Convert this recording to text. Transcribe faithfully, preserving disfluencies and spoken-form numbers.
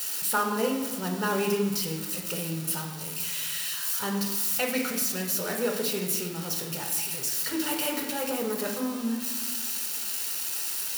family, because I'm married into a game family. And every Christmas or every opportunity my husband gets, he goes, can we play a game, can we play a game? And I go, oh no.